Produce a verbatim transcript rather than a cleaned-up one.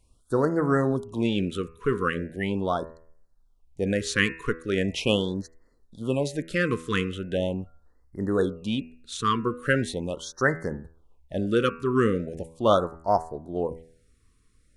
filling the room with gleams of quivering green light. Then they sank quickly and changed, even as the candle flames had done, into a deep, somber crimson that strengthened and lit up the room with a flood of awful glory.